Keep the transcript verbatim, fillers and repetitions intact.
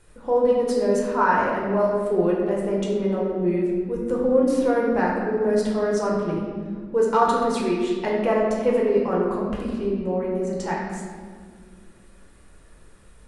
holding its nose high and well forward as they drew in on the move, with the horns thrown back almost horizontally, was out of his reach and galloped heavily on, completely ignoring his attacks.